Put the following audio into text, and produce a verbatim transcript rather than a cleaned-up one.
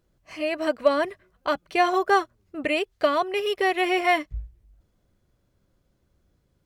हे भगवान! अब क्या होगा? ब्रेक काम नहीं कर रहे हैं।